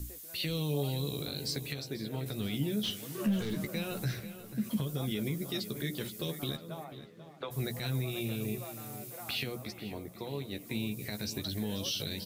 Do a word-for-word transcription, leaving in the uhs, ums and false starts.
πιο σε ποιο αστερισμό ήταν ο ήλιος, θεωρητικά, όταν γεννήθηκες, το οποίο και αυτό πλέον το έχουν κάνει πιο επιστημονικό, γιατί κάθε αστερισμός